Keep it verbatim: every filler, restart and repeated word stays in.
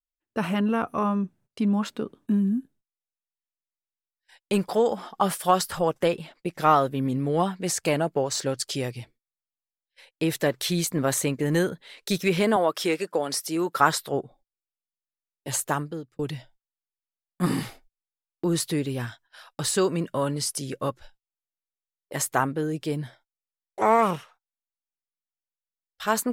der handler om din mors død. Mm. En grå og frosthård dag begravede vi min mor ved Skanderborg Slotskirke. Efter at kisten var sænket ned, gik vi hen over kirkegårdens stive græsstrå. Jeg stampede på det. Mm, udstødte jeg og så min ånde stige op. Jeg stampede igen. Oh. Præsten